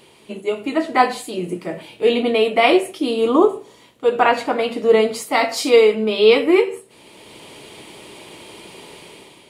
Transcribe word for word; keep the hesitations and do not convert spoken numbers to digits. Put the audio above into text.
Eu fiz atividade física, eu eliminei dez quilos, foi praticamente durante sete meses.